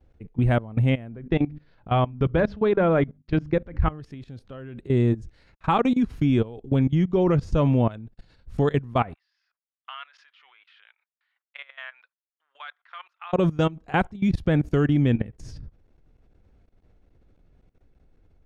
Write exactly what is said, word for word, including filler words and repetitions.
we have on hand. I think um, the best way to like just get the conversation started is, how do you feel when you go to someone for advice on a situation, and what comes out of them after you spend thirty minutes